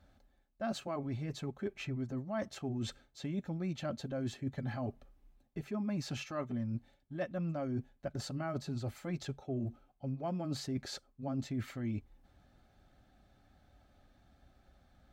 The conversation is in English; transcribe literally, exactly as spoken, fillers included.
That's why we're here to equip you with the right tools so you can reach out to those who can help. If your mates are struggling, let them know that the Samaritans are free to call on one one six, one two three.